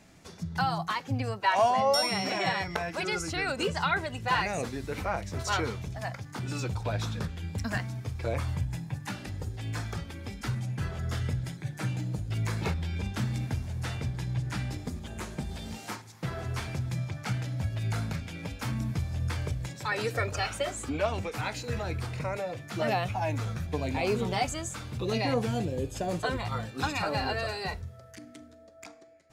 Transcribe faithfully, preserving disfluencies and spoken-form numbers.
Oh, I can do a backflip. Oh, okay, yeah. yeah. Which is really true. These are really facts. I know, dude, they're facts. It's wow. true. Okay. This is a question. Okay. Okay. Are you from Texas? No, but actually, like, kind of, like, okay. kind of. But like, Are you from Texas? But like, okay. you're around there. It sounds like, okay. all right, let's okay, try okay, okay, okay, okay.